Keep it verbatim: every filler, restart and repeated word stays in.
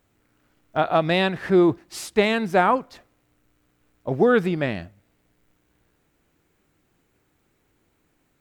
a, a man who stands out, a worthy man.